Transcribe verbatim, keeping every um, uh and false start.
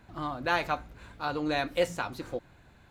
อ๋อได้ครับโรงแรม เอส สามสิบหก